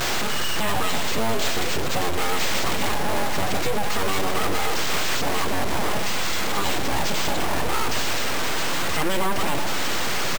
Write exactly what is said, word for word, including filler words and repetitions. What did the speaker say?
I mean, okay.